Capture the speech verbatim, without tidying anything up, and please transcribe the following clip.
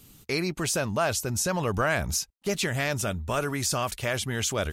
eighty percent less than similar brands. Get your hands on buttery soft cashmere sweaters